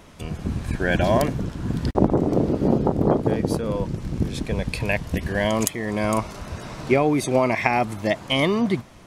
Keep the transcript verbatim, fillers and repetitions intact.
Thread on. Okay, so I'm just gonna connect the ground here now. You always want to have the end